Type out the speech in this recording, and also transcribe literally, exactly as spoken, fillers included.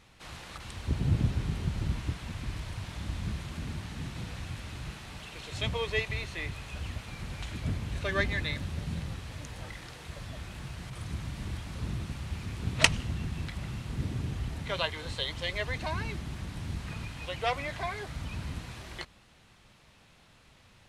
Just as simple as A B C. Just like writing your name. Because I do the same thing every time. It's like driving your car.